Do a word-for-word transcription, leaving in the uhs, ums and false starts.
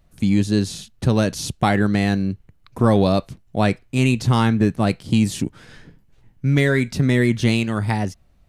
refuses to let Spider-Man grow up. Like, anytime that, like, he's married to Mary Jane or has